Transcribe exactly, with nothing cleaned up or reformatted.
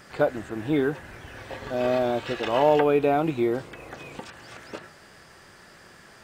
Cutting from here, uh, take it all the way down to here.